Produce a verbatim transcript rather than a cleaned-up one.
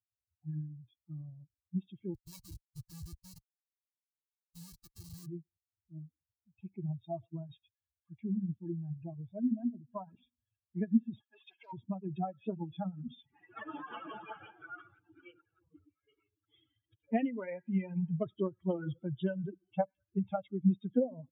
And uh, Mister Phil uh, a ticket on Southwest for two hundred forty-nine dollars. I remember the price because Missus Mister Phil's mother died several times. Anyway, at the end, the bookstore closed, but Jen kept in touch with Mister Phil.